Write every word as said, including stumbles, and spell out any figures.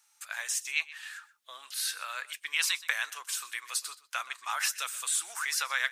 heißt die. Und äh, ich bin jetzt nicht beeindruckt von dem, was du damit machst. Der Versuch ist aber